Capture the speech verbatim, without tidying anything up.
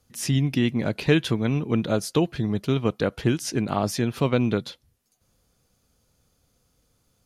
Medizin gegen Erkältungen und als Dopingmittel wird der Pilz in Asien verwendet.